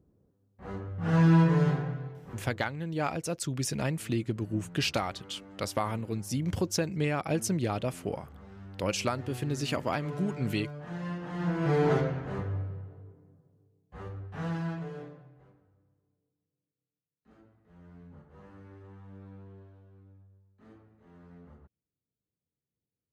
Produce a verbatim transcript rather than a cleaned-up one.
Im vergangenen Jahr als Azubis in einen Pflegeberuf gestartet. Das waren rund sieben Prozent mehr als im Jahr davor. Deutschland befindet sich auf einem guten Weg.